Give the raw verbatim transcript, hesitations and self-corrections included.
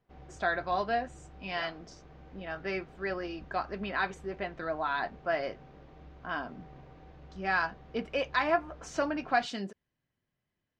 start of all this, and yeah. you know, they've really got, I mean, obviously they've been through a lot, but um, yeah, it, it, I have so many questions.